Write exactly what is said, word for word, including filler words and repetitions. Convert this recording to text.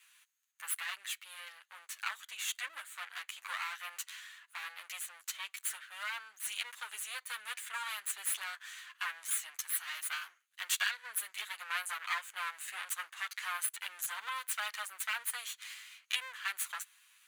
Das Geigenspiel und auch die Stimme von Akiko Arendt waren in diesem Take zu hören. Sie improvisierte mit Florian Zwissler am Synthesizer. Entstanden sind ihre gemeinsamen Aufnahmen für unseren Podcast im Sommer zwanzig zwanzig im Hans Rost